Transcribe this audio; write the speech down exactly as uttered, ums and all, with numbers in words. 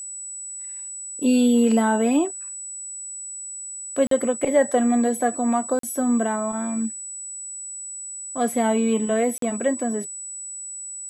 Y la B, pues yo creo que ya todo el mundo está como acostumbrado a, o sea, a vivir lo de siempre, entonces